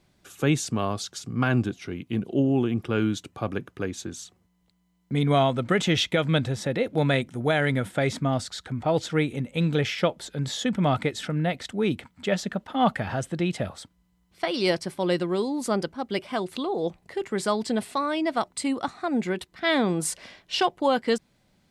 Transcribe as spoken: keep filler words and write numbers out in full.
face masks mandatory in all enclosed public places. Meanwhile, the British government has said it will make the wearing of face masks compulsory in English shops and supermarkets from next week. Jessica Parker has the details. Failure to follow the rules under public health law could result in a fine of up to one hundred pounds. Shop workers